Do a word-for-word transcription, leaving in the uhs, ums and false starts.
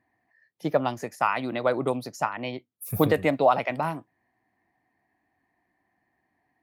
ที่กำลังศึกษาอยู่ในวัยอุดมศึกษาเนี่ยคุณจะเตรียมตัวอะไรกันบ้าง